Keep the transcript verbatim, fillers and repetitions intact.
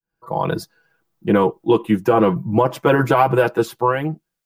on is, you know, look, you've done a much better job of that this spring.